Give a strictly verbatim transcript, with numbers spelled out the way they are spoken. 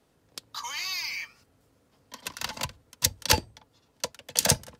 Cream.